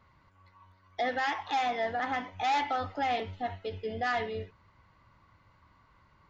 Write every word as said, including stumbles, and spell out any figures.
Iran Air and Mahan Air both claimed to have been denied